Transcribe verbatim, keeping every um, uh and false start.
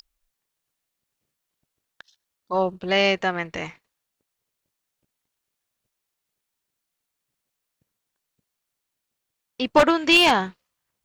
Completamente. Y por un día.